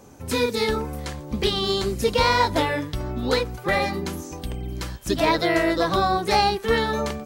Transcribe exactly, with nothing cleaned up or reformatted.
to do, being together with friends, together the whole day through.